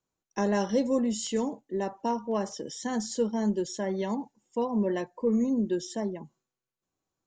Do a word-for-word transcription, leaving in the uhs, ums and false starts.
À la Révolution, la paroisse Saint-Seurin de Saillant forme la commune de Saillant.